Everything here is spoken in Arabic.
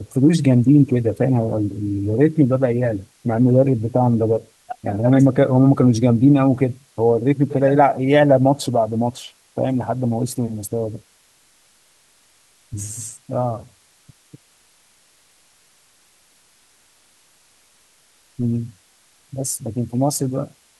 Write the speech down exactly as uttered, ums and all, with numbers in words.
فلوس جامدين كده، فاهم؟ هو ال- الريتم بدأ يعلى مع المدرب بتاعهم ده بقى. يعني انا ما كان- هم ما كانوش جامدين قوي كده، هو الريتم ابتدى يلع- يعلى ماتش بعد ماتش، فاهم؟ لحد ما وصلوا للمستوى ده. اه. مم. بس لكن في مصر بقى.